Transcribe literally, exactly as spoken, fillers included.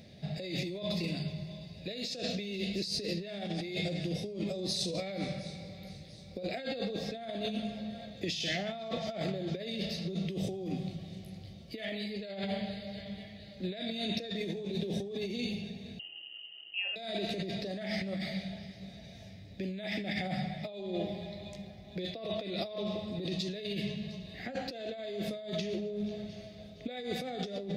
أي في وقتنا، ليست باستئذان للدخول أو السؤال. والأدب الثاني إشعار أهل البيت بالدخول، يعني إذا لم ينتبهوا لدخوله ذلك بالتنحنح بالنحنحة أو بطرق الأرض برجليه حتى لا يفاجئوا لا يفاجئوا